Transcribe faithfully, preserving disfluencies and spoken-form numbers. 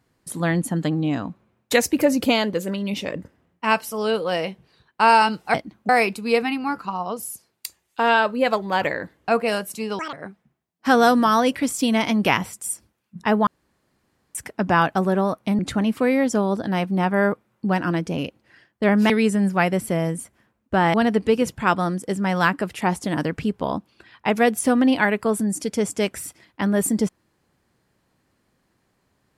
learn something new. Just because you can doesn't mean you should. Absolutely. Um, all right. Do we have any more calls? Uh, we have a letter. Okay, let's do the letter. Hello, Molly, Christina, and guests. I want to ask about a little. I'm twenty-four years old, and I've never went on a date. There are many reasons why this is, but one of the biggest problems is my lack of trust in other people. I've read so many articles and statistics and listened to